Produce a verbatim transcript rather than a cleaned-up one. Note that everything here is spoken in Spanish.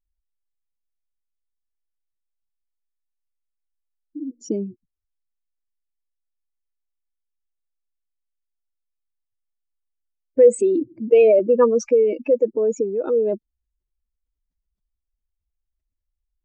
Sí, pues sí, de, digamos que, ¿qué te puedo decir yo? A mí me